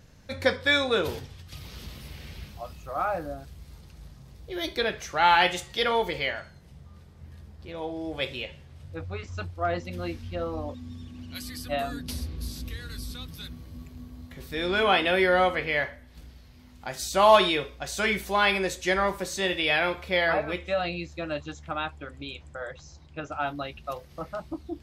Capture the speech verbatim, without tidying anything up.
Cthulhu. I'll try then. You ain't gonna try. Just get over here. Get over here. If we surprisingly kill I see some him. Birds. Scared of something. Cthulhu, I know you're over here. I saw you. I saw you flying in this general vicinity. I don't care. I have a feeling he's gonna just come after me first, because I'm like, oh.